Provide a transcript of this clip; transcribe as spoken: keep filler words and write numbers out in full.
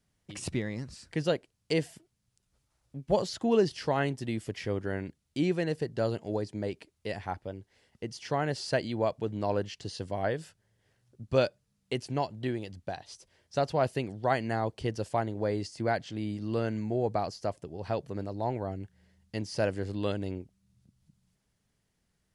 experience. Because, like, if what school is trying to do for children, even if it doesn't always make it happen, it's trying to set you up with knowledge to survive, but it's not doing its best. So that's why I think right now kids are finding ways to actually learn more about stuff that will help them in the long run instead of just learning